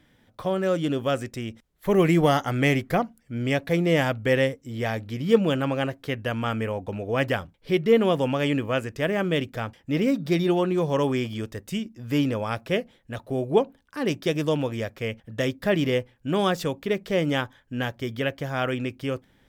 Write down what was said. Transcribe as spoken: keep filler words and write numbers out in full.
Cornell University bũrũri wa Amerika mĩaka-inĩ ya mbere ya ngiri ĩmwe na magana kenda ma mĩrongo mũgwanja. Hĩndĩ ĩno athomaga University arĩ Amerika nĩrĩaingĩrirwo nĩ ũhoro wĩgiĩ ũteti thĩinĩ wake, na koguo arĩkia gĩthomo gĩake ndaikarire no acokire Kenya na akĩingĩra kĩharo-inĩ kĩo